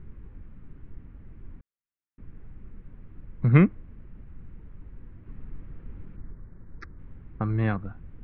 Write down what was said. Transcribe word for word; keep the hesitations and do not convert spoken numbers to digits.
Mhm. Ah merde.